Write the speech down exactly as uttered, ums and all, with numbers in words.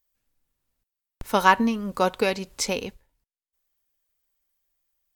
Forretningen godtgør dit tab.